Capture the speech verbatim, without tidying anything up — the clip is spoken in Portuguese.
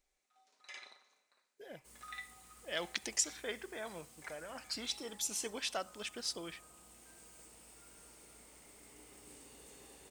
É, é o que tem que ser feito mesmo. O cara é um artista e ele precisa ser gostado pelas pessoas.